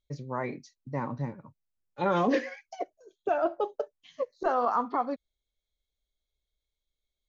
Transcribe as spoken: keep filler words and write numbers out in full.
is right downtown. Um, so, so I'm probably